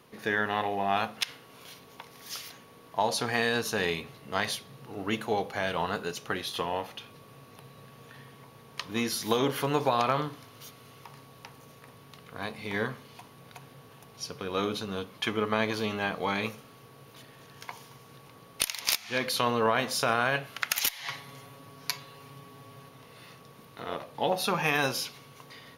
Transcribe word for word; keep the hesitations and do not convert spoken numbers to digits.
there, not a lot. Also has a nice recoil pad on it that's pretty soft. These load from the bottom right here. Simply loads in the tubular magazine that way. Ejects on the right side. Uh, also has